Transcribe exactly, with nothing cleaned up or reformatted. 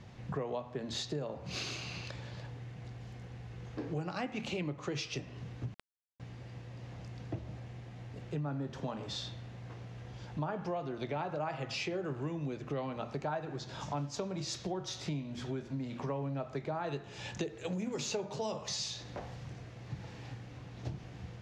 grow up in still. When I became a Christian in my mid-twenties, my brother, the guy that I had shared a room with growing up, the guy that was on so many sports teams with me growing up, the guy that, that we were so close,